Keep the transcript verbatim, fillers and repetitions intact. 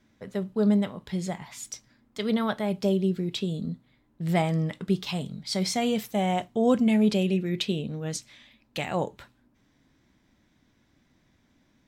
the women that were possessed, do we know what their daily routine then became? So say if their ordinary daily routine was get up,